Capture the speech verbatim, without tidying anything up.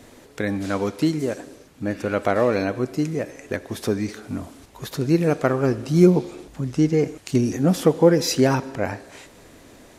Prendo una bottiglia, metto la parola nella bottiglia e la custodisco. No, custodire la parola di Dio vuol dire che il nostro cuore si apra